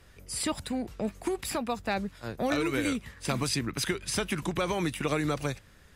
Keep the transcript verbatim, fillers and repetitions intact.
surtout, on coupe son portable, ah, on ah, l'oublie. Non, c'est impossible, parce que ça tu le coupes avant mais tu le rallumes après.